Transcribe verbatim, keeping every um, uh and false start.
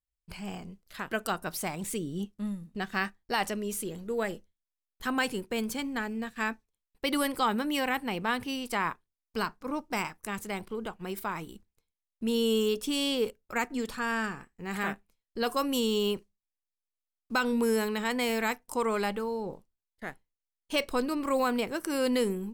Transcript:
แทนประกอบกับแสงสีนะคะและอาจจะมีเสียงด้วยทำไมถึงเป็นเช่นนั้นนะคะไปดูกันก่อนว่ามีรัฐไหนบ้างที่จะปรับรูปแบบการแสดงพลุดอกไม้ไฟมีที่รัฐยูทาห์นะคะแล้วก็มีบางเมืองนะคะในรัฐโคโลราโดเหตุผลรวมๆเนี่ยก็คือหนึ่ง